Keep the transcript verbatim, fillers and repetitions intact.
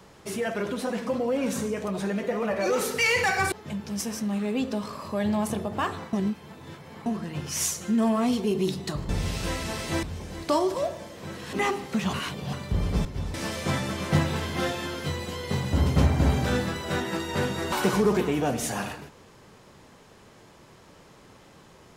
Pero tú sabes cómo es ella cuando se le mete algo en la cabeza. ¿Usted acaso? Entonces no hay bebito. ¿Joel no va a ser papá? No, no, Grace. No hay bebito. Todo una broma. Te juro que te iba a avisar.